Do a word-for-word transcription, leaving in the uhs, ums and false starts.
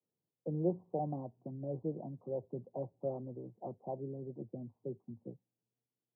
In this format, the measured and corrected S parameters are tabulated against sequences.